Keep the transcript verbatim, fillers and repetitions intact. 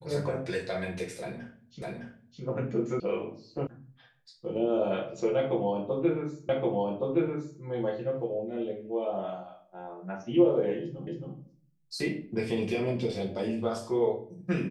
cosa Ajá. completamente extraña. No, entonces no. Suena, suena como, entonces es, suena como, entonces es, me imagino como una lengua ah, nativa de ahí, ¿no? ¿No? Sí, definitivamente, o sea, el País Vasco